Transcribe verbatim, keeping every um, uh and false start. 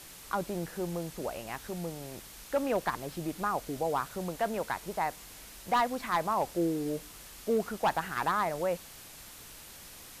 เอาจริงคือมึงสวยอย่างเงี้ยคือมึงก็มีโอกาสในชีวิตมากกว่ากูป่าวะคือมึงก็มีโอกาสที่จะได้ผู้ชายมากกว่ากูกูคือกว่าจะหาได้นะเว้ย